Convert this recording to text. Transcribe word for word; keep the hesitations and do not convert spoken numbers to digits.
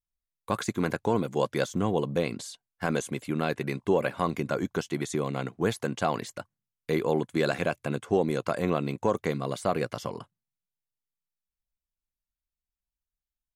kaksikymmentäkolmevuotias Noel Baines, Hammersmith Unitedin tuore hankinta ykkösdivisioonan Western Townista, ei ollut vielä herättänyt huomiota Englannin korkeimmalla sarjatasolla.